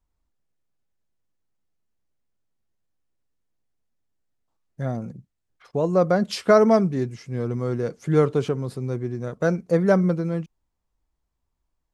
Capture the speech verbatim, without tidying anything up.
Yani vallahi ben çıkarmam diye düşünüyorum öyle flört aşamasında birine. Ben evlenmeden önce